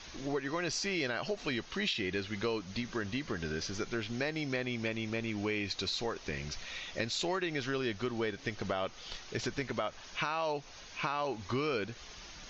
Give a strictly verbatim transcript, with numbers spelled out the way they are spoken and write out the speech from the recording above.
what you're going to see, and I hopefully appreciate as we go deeper and deeper into this, is that there's many, many, many, many ways to sort things. And sorting is really a good way to think about, is to think about how, how good